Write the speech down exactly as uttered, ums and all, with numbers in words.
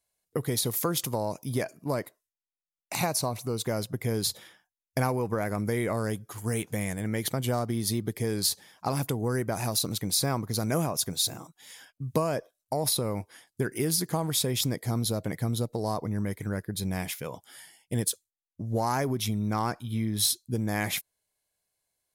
Okay, so first of all, yeah, like, hats off to those guys because, and I will brag on, they are a great band, and it makes my job easy because I don't have to worry about how something's going to sound because I know how it's going to sound. But also, there is the conversation that comes up, and it comes up a lot when you're making records in Nashville, and it's, why would you not use the Nashville